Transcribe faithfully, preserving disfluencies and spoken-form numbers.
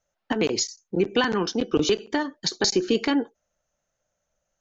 A més, ni plànols ni projecte especifiquen